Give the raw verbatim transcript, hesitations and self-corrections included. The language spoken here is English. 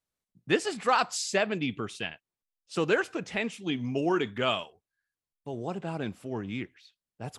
This has dropped seventy percent. So there's potentially more to go. But what about in four years? That's